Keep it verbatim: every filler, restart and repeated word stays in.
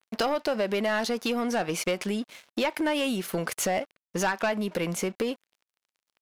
tohoto webináře ti Honza vysvětlí, jak na její funkce, základní principy